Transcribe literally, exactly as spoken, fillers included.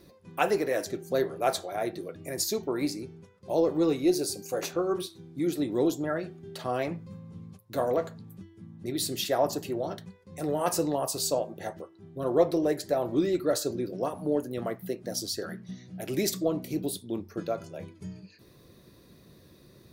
I think it adds good flavor. That's why I do it. And it's super easy. All it really is is some fresh herbs, usually rosemary, thyme, garlic, maybe some shallots if you want, and lots and lots of salt and pepper. You want to rub the legs down really aggressively, a lot more than you might think necessary. At least one tablespoon per duck leg.